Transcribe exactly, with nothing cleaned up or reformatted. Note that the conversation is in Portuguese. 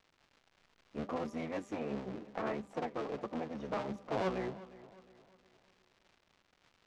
Inclusive, assim, ai, será que eu, eu tô com medo de dar um spoiler?